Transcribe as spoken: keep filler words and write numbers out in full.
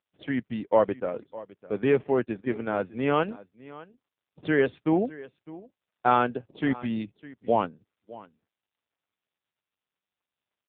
three p orbitals. So therefore it is given as neon, three s two, and three p one.